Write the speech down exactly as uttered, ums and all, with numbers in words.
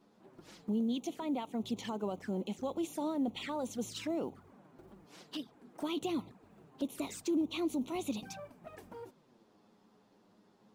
We need to find out from Kitagawa-kun if what we saw in the palace was true. Hey, quiet down. It's that student council president.